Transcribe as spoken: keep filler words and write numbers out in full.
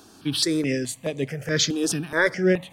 we've seen is that the confession is inaccurate,